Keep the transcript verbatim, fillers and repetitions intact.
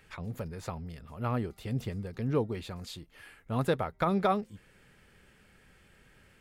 糖粉在上面，让它有甜甜的跟肉桂香气，然后再把刚刚